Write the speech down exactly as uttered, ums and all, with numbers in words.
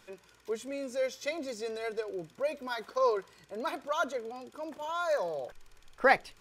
which means there's changes in there that will break my code and my project won't compile. Correct.